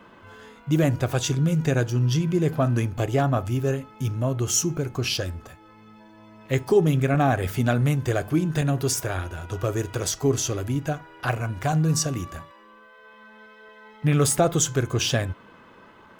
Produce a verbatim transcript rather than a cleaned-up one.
Diventa facilmente raggiungibile quando impariamo a vivere in modo supercosciente. È come ingranare finalmente la quinta in autostrada dopo aver trascorso la vita arrancando in salita. Nello stato supercosciente